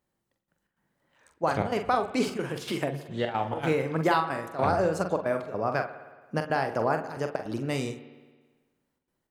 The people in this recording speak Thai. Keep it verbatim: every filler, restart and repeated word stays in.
หวานเอ้ยเป้าปี้กระเทียนยาวมากโอเคมันยาวหน่อยแต่ว่าเออสะกดไปแต่ว่าแบบนั่นได้แต่ว่าอาจจะแปะลิงก์ใน